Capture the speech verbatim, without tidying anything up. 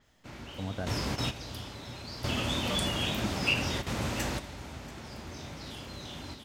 como tal.